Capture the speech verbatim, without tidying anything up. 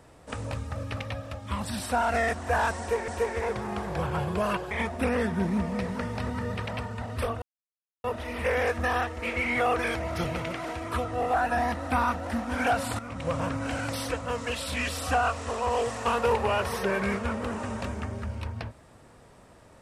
外された手で回ってる途切れない夜と壊れたグラスは寂しさを惑わせる